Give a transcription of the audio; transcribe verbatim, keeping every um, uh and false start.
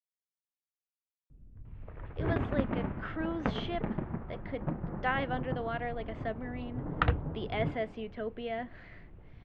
It was like a cruise ship that could dive under the water like a submarine. The S S Utopia.